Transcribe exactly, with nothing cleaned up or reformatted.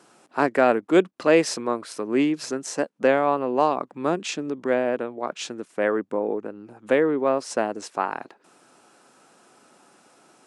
I got a good place amongst the leaves, and sat there on a log, munching the bread and watching the ferry boat, and very well satisfied.